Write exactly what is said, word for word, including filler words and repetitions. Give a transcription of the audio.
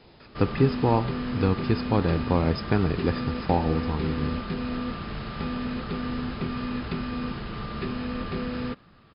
The P S four, the P S four that I bought, I spent like less than four hours on it.